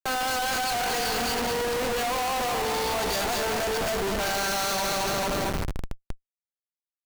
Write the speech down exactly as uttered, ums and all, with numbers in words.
عليهم